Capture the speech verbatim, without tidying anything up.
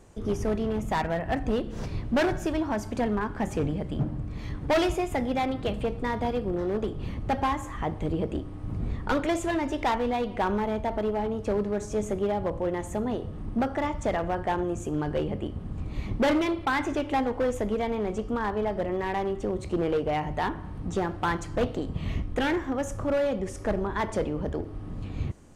કિશોરીને સારવાર અર્થે ભરૂચ સિવિલ હોસ્પિટલમાં ખસેડી હતી. પોલીસે સગીરાની કેફિયતના આધારે ગુનો નોંધી તપાસ હાથ ધરી હતી. અંકલેશ્વર નજીક આવેલા એક ગામમાં રહેતા પરિવારની ચૌદ વર્ષીય સગીરા બપોરના સમયે બકરા ચરાવવા ગામની સીમમાં ગઈ હતી. દરમિયાન પાંચ જેટલા લોકોએ સગીરાને નજીકમાં આવેલા ગરનાળા નીચે ઉચકીને લઈ ગયા હતા, જ્યાં પાંચ પૈકી ત્રણ હવસખોરોએ દુષ્કર્મ આચર્યું હતું.